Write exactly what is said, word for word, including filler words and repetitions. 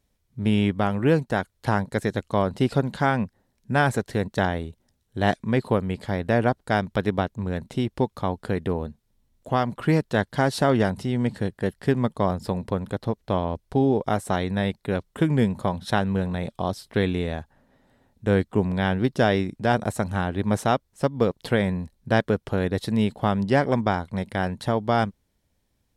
มีบางเรื่องจากทางเกษตรกรที่ค่อนข้างน่าสะเทือนใจและไม่ควรมีใครได้รับการปฏิบัติเหมือนที่พวกเขาเคยโดนความเครียดจากค่าเช่าอย่างที่ไม่เคยเกิดขึ้นมาก่อนส่งผลกระทบต่อผู้อาศัยในเกือบครึ่งหนึ่งของชานเมืองในออสเตรเลียโดยกลุ่มงานวิจัยด้านอสังหาริมทรัพย์ Suburb Trends ได้เปิดเผยดัชนีความยากลำบากในการเช่าบ้าน